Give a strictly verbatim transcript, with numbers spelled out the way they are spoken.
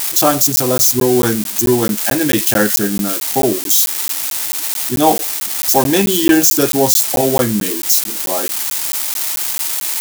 trying to tell us draw and draw an anime character in a pose. You know, for many years that was all I made, right?